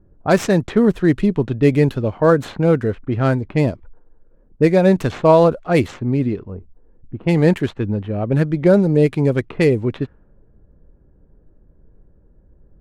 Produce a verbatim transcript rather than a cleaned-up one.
I sent two or three people to dig into the hard snowdrift behind the camp. They got into solid ice immediately, became interested in the job, and had begun the making of a cave which is